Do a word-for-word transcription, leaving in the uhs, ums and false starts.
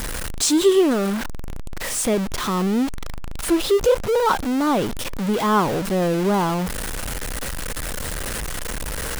"Dear," said Tommy, for he did not like the owl very well.